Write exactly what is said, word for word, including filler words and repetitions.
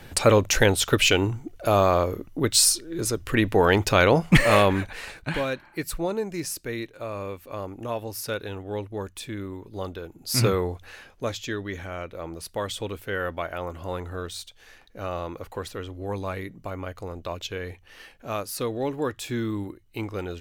titled Transcription, uh, which is a pretty boring title. Um, but it's one in the spate of um, novels set in World War Two London. So mm-hmm. last year we had um, The Sparsfold Affair by Alan Hollinghurst. Um, of course, there's Warlight by Michael Ondaatje. Uh, so World War Two England is